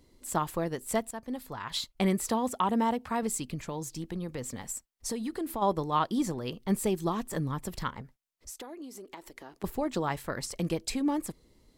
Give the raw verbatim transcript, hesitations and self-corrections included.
software that sets up in a flash and installs automatic privacy controls deep in your business, so you can follow the law easily and save lots and lots of time. Start using Ethoca before July first and get two months of